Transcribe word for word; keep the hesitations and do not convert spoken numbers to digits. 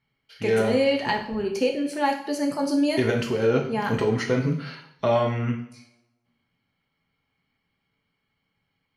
Ja. Gegrillt, Alkoholitäten vielleicht ein bisschen konsumiert? Eventuell, ja. Unter Umständen. Ähm,